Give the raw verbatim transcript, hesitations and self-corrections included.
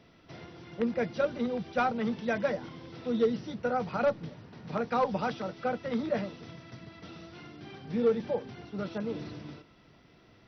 इनका जल्द ही उपचार नहीं किया गया तो ये इसी तरह भारत में भड़काऊ भाषण करते ही रहेंगे। Bureau report, Sudarshan news.